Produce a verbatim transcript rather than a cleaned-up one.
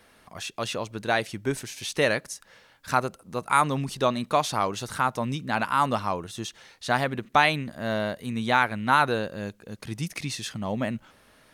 Als je, als je als bedrijf je buffers versterkt, gaat het, dat aandeel moet je dan in kas houden. Dus dat gaat dan niet naar de aandeelhouders. Dus zij hebben de pijn uh, in de jaren na de uh, kredietcrisis genomen. En